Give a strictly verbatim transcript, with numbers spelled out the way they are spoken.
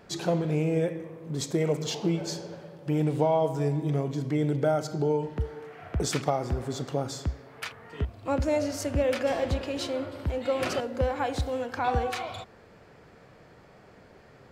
Just coming here, just staying off the streets, being involved in, you know, just being in basketball, it's a positive, it's a plus. My plans is to get a good education and go into a good high school and college.